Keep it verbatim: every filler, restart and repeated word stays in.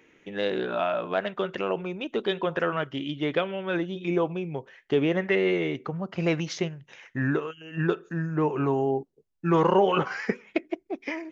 Y le- ah, van a encontrar los mismitos que encontraron aquí. Y llegamos a Medellín y lo mismo, que vienen de, ¿cómo es que le dicen? Lo, lo, lo, lo, lo rolo.